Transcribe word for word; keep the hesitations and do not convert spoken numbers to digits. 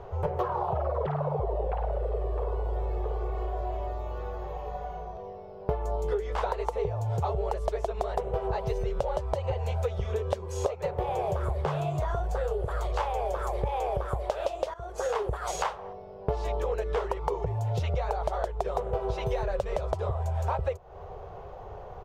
Girl, you fine as hell. I wanna spend some money. I just need one thing I need for you to do. Shake that booty. In your jeans, ass, ass, in your jeans. She doing a dirty booty. She got her hair done. She got her nails done. I think